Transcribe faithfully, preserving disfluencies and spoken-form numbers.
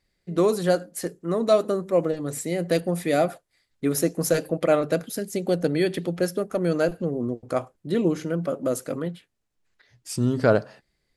doze já cê- não dava tanto problema assim, é até confiável. E você consegue comprar ela até por cento e cinquenta mil, é tipo o preço de uma caminhonete no, no carro de luxo, né? ba- Basicamente. Sim, cara.